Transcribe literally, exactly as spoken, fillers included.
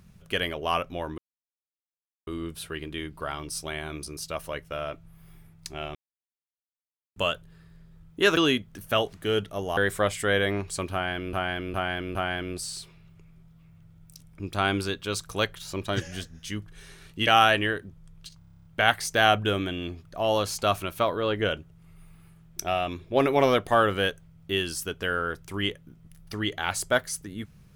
getting a lot more moves where you can do ground slams and stuff like that. Um, but yeah, they really felt good a lot. Very frustrating. Sometimes, time, time, times. Sometimes it just clicked. Sometimes you just juke, you die and you're backstabbed them and all this stuff, and it felt really good. Um, one one other part of it is that there are three three aspects that you